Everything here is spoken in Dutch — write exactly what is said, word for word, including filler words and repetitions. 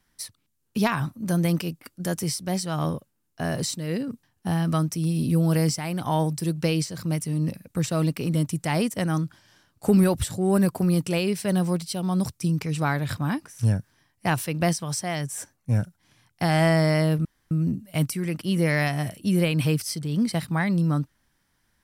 Ja, dan denk ik dat is best wel uh, sneu. Uh, want die jongeren zijn al druk bezig met hun persoonlijke identiteit. En dan kom je op school en dan kom je in het leven... en dan wordt het je allemaal nog tien keer zwaarder gemaakt. Ja, ja vind ik best wel sad. Ja. Uh, en natuurlijk, ieder, uh, iedereen heeft zijn ding, zeg maar. Niemand